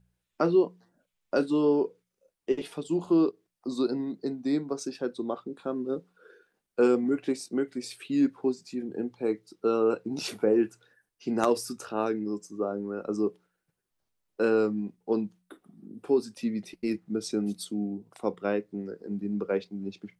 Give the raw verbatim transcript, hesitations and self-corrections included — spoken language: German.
Also also, ich versuche so in in dem, was ich halt so machen kann, ne, äh, möglichst möglichst viel positiven Impact, äh, in die Welt hinauszutragen sozusagen, ne? Also, ähm, und Positivität 'n bisschen zu verbreiten in den Bereichen, in denen ich mich